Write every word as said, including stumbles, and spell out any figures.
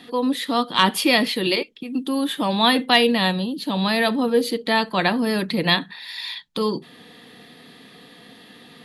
এরকম শখ আছে আসলে, কিন্তু সময় পাই না, আমি সময়ের অভাবে সেটা করা হয়ে ওঠে না। তো